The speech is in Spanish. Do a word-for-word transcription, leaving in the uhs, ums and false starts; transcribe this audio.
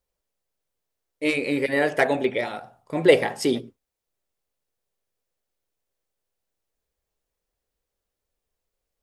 En, en general está complicada. Compleja, sí.